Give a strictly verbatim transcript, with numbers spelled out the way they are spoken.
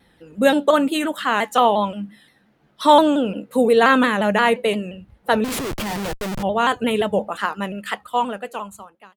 เบื้องต้นที่ลูกค้าจองห้องพูลวิลล่ามาแล้วได้เป็น Family Suite แทนเนี่ยเป็นเพราะว่าในระบบอะค่ะมันขัดข้องแล้วก็จองซ้อนกัน